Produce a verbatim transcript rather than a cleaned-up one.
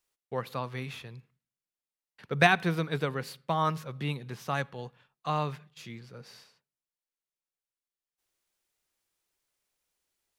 for salvation. But baptism is a response of being a disciple of Jesus.